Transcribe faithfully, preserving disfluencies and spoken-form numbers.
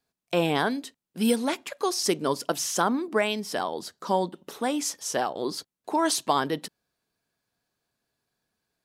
And the electrical signals of some brain cells, called place cells, corresponded to